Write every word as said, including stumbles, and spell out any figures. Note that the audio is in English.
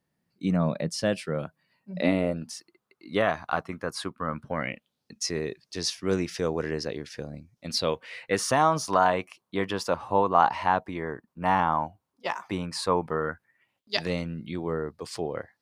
you know, et cetera. Mm-hmm. And yeah, I think that's super important to just really feel what it is that you're feeling. And so it sounds like you're just a whole lot happier now, yeah, being sober, yeah, than you were before.